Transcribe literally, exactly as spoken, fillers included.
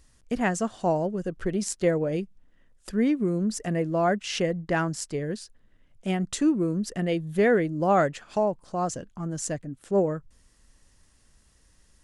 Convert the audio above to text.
It has a hall with a pretty stairway, three rooms and a large shed downstairs, and two rooms and a very large hall closet on the second floor.